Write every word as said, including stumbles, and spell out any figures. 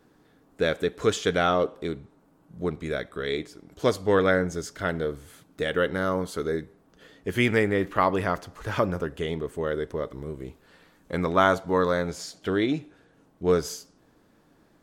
that if they pushed it out, it would, wouldn't be that great. Plus, Borderlands is kind of dead right now, so they, if anything, they'd probably have to put out another game before they put out the movie. And the last Borderlands three was